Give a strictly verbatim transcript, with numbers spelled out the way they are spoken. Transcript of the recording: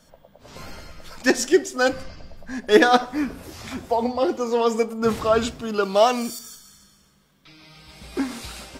Das gibt's nicht. Ja, warum macht er sowas nicht in den Freispielen, Mann?